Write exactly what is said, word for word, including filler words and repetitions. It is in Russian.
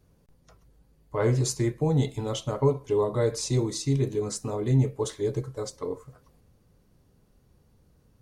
Правительство Японии и наш народ прилагают все усилия для восстановления после этой катастрофы.